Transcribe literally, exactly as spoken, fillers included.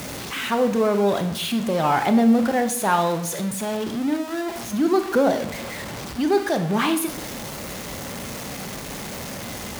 how adorable and cute they are, and then look at ourselves and say, you know what? You look good. You look good. Why is it